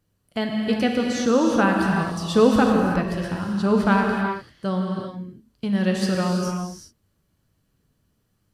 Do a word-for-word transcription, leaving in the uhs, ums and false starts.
En ik heb dat zo vaak gehad, zo vaak op mijn bek gegaan, zo vaak dan in een restaurant